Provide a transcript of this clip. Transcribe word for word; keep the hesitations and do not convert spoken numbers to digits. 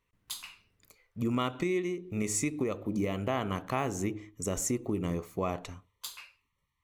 Jumapili ni siku ya kujiandaa na kazi za siku inayofuata.